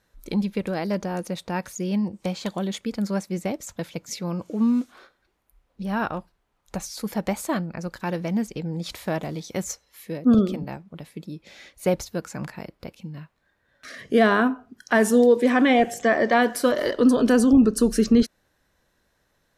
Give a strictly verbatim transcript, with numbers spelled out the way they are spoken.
Individuelle da sehr stark sehen, welche Rolle spielt dann sowas wie Selbstreflexion, um ja auch das zu verbessern, also gerade wenn es eben nicht förderlich ist für hm. die Kinder oder für die Selbstwirksamkeit der Kinder. Ja, also wir haben ja jetzt, da, dazu, unsere Untersuchung bezog sich nicht